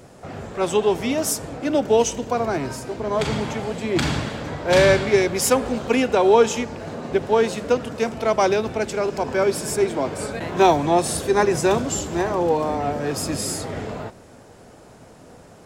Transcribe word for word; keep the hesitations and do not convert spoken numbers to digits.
para as rodovias e no bolso do paranaense. Então, para nós é um motivo de é, missão cumprida hoje, depois de tanto tempo trabalhando para tirar do papel esses seis lotes. Não, nós finalizamos, né, esses